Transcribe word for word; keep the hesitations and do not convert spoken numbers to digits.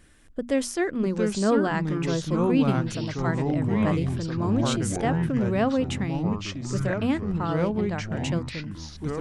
But there certainly was no lack of joyful greetings on the part of everybody from the moment she stepped from the railway train with her Aunt Polly and Doctor Chilton.